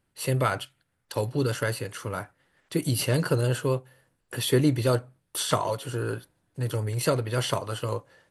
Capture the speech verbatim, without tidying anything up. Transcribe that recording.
先把头部的衰减出来。就以前可能说呃学历比较少，就是那种名校的比较少的时候，